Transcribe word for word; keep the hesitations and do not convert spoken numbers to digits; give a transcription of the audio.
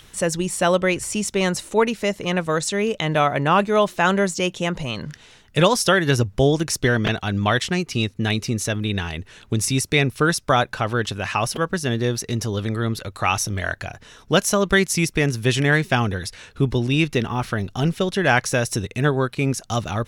As we celebrate C-SPAN's forty-fifth anniversary and our inaugural Founders Day campaign. It all started as a bold experiment on March nineteenth, nineteen seventy-nine, when C-SPAN first brought coverage of the House of Representatives into living rooms across America. Let's celebrate C-SPAN's visionary founders who believed in offering unfiltered access to the inner workings of our